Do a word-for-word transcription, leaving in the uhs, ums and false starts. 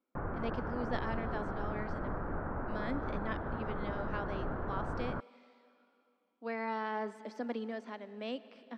and they could lose that one hundred thousand dollars in a month and not even know how they lost it. Whereas if somebody knows how to make